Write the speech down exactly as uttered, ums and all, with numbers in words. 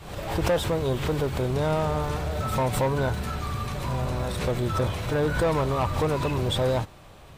kita harus menginput tentunya form-formnya. Nah, seperti itu. Klik ke menu akun atau menu saya.